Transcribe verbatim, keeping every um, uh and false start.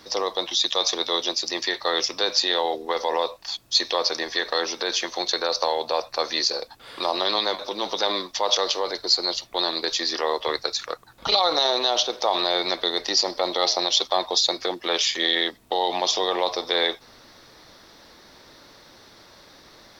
pentru situațiile de urgență din fiecare județ. Ei au evaluat situația din fiecare județ și în funcție de asta au dat avize. La noi nu, ne, nu putem face altceva decât să ne supunem deciziilor autorităților. Clar, ne, ne așteptam, ne, ne pregătisem pentru asta, ne așteptam că o să se întâmple și o măsură luată de